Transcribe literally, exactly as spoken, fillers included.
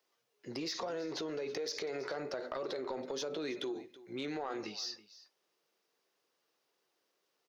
Diskoan entzun daitezkeen kantak aurten konposatu ditu, mimo handiz.